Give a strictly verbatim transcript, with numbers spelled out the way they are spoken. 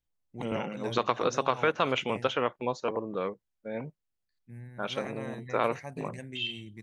واللي هو مم. اللي وثقاف اللي هو ثقافتها مش جامد. منتشرة في مصر برضه أوي، فاهم؟ مم. لا، انا عشان لا، في تعرف حد ما- جنبي